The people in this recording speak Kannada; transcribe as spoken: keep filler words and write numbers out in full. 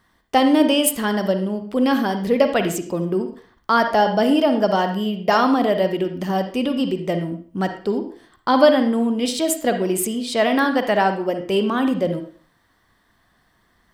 ತನ್ನದೇ ಸ್ಥಾನವನ್ನು ಪುನಃ ದೃಢಪಡಿಸಿಕೊಂಡು, ಆತ ಬಹಿರಂಗವಾಗಿ ಡಾಮರರ ವಿರುದ್ಧ ತಿರುಗಿಬಿದ್ದನು ಮತ್ತು ಅವರನ್ನು ನಿಶ್ಶಸ್ತ್ರಗೊಳಿಸಿ ಶರಣಾಗತರಾಗುವಂತೆ ಮಾಡಿದನು.